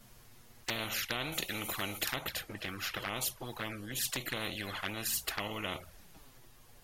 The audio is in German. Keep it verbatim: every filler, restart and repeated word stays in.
Er stand in Kontakt mit dem Straßburger Mystiker Johannes Tauler.